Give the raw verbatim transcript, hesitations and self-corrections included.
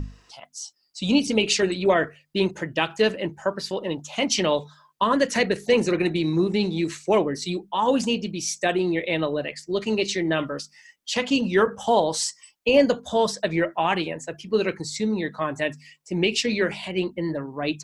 tense. So you need to make sure that you are being productive and purposeful and intentional on the type of things that are going to be moving you forward. So you always need to be studying your analytics, looking at your numbers, checking your pulse and the pulse of your audience, of people that are consuming your content, to make sure you're heading in the right